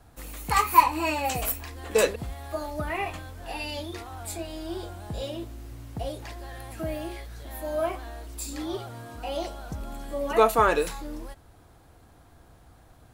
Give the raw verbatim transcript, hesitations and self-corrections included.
The, four, eight, three, eight, eight, three, four, G, eight, four. Go find it. Two,